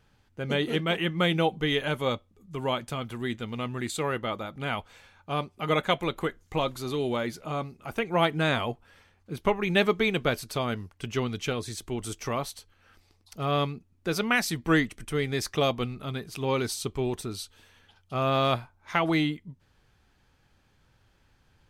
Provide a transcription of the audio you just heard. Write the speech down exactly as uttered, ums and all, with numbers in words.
They may it may it may not be ever the right time to read them, and I'm really sorry about that. Now, um, I've got a couple of quick plugs as always. Um, I think right now there's probably never been a better time to join the Chelsea Supporters Trust. Um, there's a massive breach between this club and, and its loyalist supporters. Uh, how we